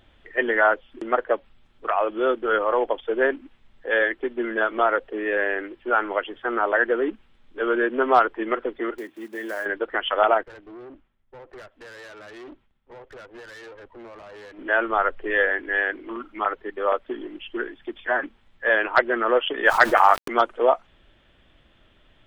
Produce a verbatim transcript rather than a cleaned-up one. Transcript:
xilligaas markab burcadbadeedu ay hore u qabsadeen kadibna maaragtay sidaan maqashiisana laga gaday dabadeedna maaragtay markabkii markay sii dayn lahaayeen dadkan shaqaalaha kala duwan waqtigaas dheer ayaa lahayay waqtigaas dheer ayay waxay ku noolaayeen meel maaragtay maaragtay dhibaato iyo mushkilo iska jiraan xagga nolosha iyo xagga caafimaadkaba